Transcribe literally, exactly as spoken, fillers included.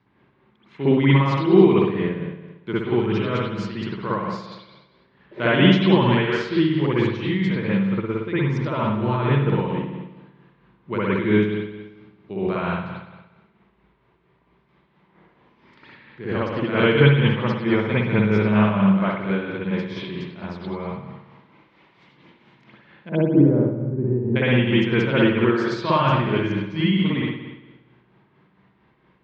For we must all appear before the judgment seat of Christ, that each one may receive what is due to him for the things done while in the body, whether good or bad. It helps keep that open in front of you, I think, and there's an outline back of the next sheet as well. As we uh, they need me to tell you that we're a society that is deeply